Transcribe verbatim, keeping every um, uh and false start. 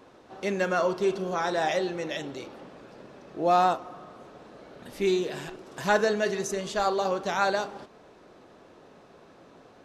إنما أوتيته على علم عندي. وفي هذا المجلس إن شاء الله تعالى